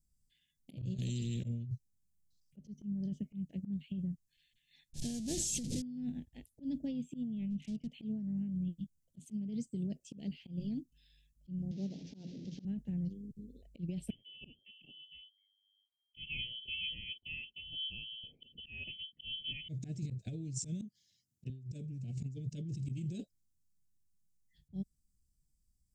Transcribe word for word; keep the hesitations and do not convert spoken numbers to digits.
إيه، حقيقي اه. فترة المدرسة كانت أجمل حاجة. آه، بس كنا كنا كويسين يعني، الحياة كانت حلوة نوعا ما. بس المدارس دلوقتي بقى حاليا الموضوع بقى صعب. انت سمعت عن ال- اللي بيحصل؟ بتاعتي كانت اول سنه التابلت، عارفه نظام التابلت الجديد ده؟ اه،